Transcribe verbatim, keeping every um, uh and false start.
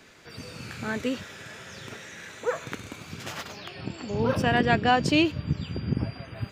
हाथी बहुत सारा जगह अच्छी।